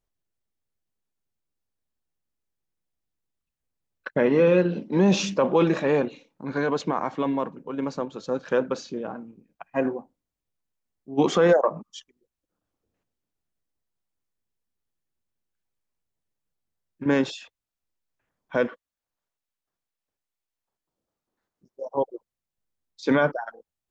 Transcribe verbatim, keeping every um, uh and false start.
خيال ماشي. طب قول لي خيال، انا كده بسمع افلام مارفل، قول لي مثلا مسلسلات خيال بس يعني حلوه وقصيره مش كده. ماشي. حلو. هو سمعت عنه.